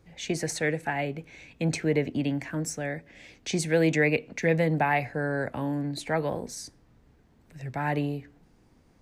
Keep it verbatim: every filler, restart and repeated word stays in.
She's a certified intuitive eating counselor. She's really dri- driven by her own struggles with her body,